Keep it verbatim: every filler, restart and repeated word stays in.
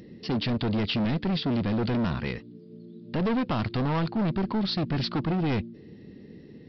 seicentodieci metri sul livello del mare, da dove partono alcuni percorsi per scoprire